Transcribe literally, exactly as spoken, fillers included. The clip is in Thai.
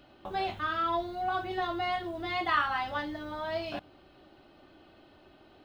ไม่เอารอบที่แล้วแม่รู้แม่ด่าหลายวันเลย